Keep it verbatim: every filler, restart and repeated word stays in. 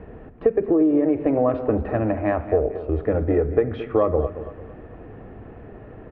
Typically, anything less than ten and a half volts is going to be a big struggle.